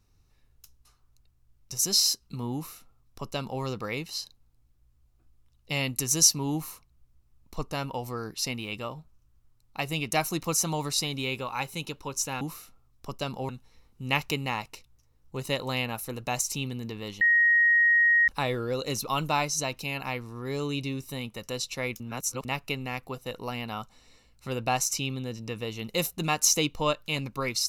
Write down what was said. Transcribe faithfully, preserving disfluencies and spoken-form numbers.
Does this move put them over the Braves? And does this move put them over San Diego? I think it definitely puts them over San Diego. I think it puts them put them over neck and neck with Atlanta for the best team in the division. I really, as unbiased as I can, I really do think that this trade Mets neck and neck with Atlanta for the best team in the division. If the Mets stay put and the Braves